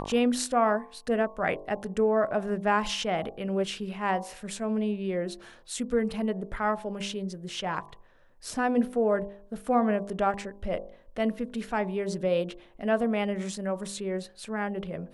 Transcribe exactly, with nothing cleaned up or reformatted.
James Starr stood upright at the door of the vast shed in which he had, for so many years, superintended the powerful machines of the shaft. Simon Ford, the foreman of the Dochart pit, then fifty-five years of age, and other managers and overseers surrounded him,